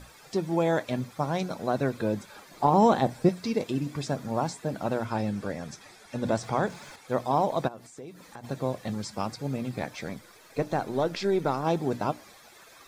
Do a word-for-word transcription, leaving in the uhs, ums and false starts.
activewear, and fine leather goods, all at fifty to eighty percent less than other high-end brands. And the best part? They're all about safe, ethical, and responsible manufacturing. Get that luxury vibe without